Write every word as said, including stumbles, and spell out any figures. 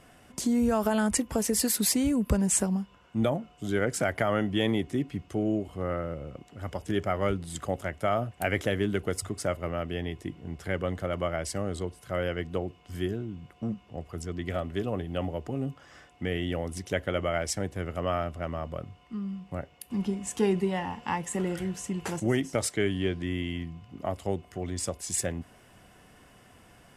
Qui a ralenti le processus aussi ou pas nécessairement? Non, je dirais que ça a quand même bien été. Puis pour euh, rapporter les paroles du contracteur, avec la ville de Quaticook, ça a vraiment bien été. Une très bonne collaboration. Eux autres, ils travaillent avec d'autres villes, ou on pourrait dire des grandes villes, on les nommera pas, là. Mais ils ont dit que la collaboration était vraiment, vraiment bonne. Mm. Ouais. OK. Ce qui a aidé à, à accélérer aussi le processus. Oui, parce qu'il y a des, entre autres pour les sorties sanitaires.